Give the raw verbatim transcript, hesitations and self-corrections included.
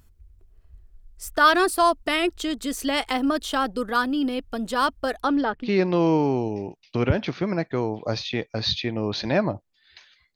सतारां सौ पैंठ च, जिसलै अहमद शाह दुर्रानी ने पंजाब पर हमला कीता. Que no durante o filme, né, que eu assisti, assisti no cinema,